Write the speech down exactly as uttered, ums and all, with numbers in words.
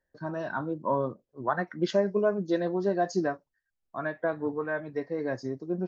এখানে আমি অ অনেক বিষয়গুলো আমি জেনে বুঝে গেছিলাম। অনেকটা Google এ আমি দেখে গেছি। তো কিন্তু